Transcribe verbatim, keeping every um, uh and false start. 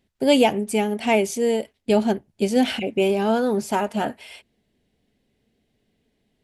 那个阳江它也是有很也是海边，然后那种沙滩。